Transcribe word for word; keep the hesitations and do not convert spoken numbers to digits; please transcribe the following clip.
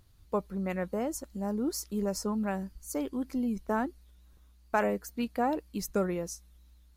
Por primera vez, la luz y la sombra se utilizan para explicar historias.